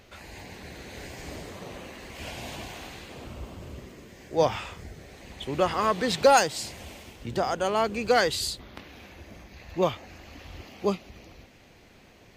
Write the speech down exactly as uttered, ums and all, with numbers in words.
Wah, sudah habis guys. Tidak ada lagi guys. Wah, wah,